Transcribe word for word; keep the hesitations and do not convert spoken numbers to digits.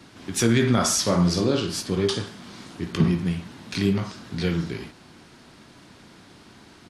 І це від нас з вами залежить створити відповідний клімат для людей.